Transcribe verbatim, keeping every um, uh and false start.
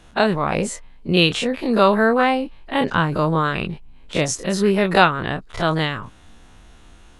Otherwise, nature can go her way, and I go mine, just as we have gone up till now.